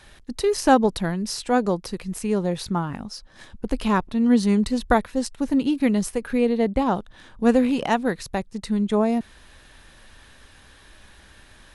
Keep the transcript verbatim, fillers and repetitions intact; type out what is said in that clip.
The two subalterns struggled to conceal their smiles, but the captain resumed his breakfast with an eagerness that created a doubt whether he ever expected to enjoy it.